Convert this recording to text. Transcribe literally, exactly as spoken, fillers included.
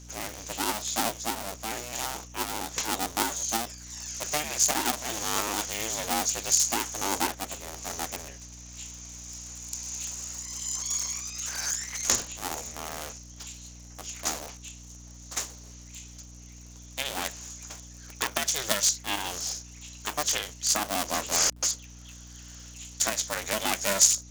So just stack them all back up again and come back in here. Oh my. That's trouble. Anyway, I bet you there's, um, I bet you some of our boys tastes pretty good like this.